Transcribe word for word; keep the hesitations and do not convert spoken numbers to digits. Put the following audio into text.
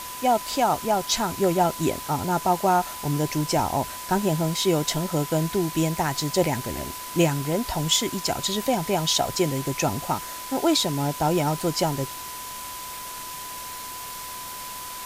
要跳要唱又要演啊。那包括我们的主角哦，冈田亨是由成河跟渡边大志这两个人两人同饰一角，这是非常非常少见的一个状况。那为什么导演要做这样的